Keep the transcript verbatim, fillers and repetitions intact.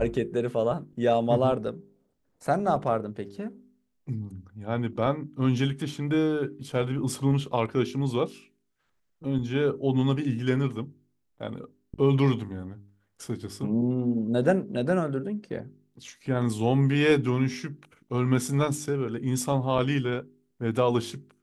hareketleri falan yağmalardım. Sen ne yapardın peki? Yani ben öncelikle şimdi içeride bir ısırılmış arkadaşımız var. Önce onunla bir ilgilenirdim. Yani öldürürdüm yani kısacası. Hmm, neden neden öldürdün ki? Çünkü yani zombiye dönüşüp ölmesindense böyle insan haliyle vedalaşıp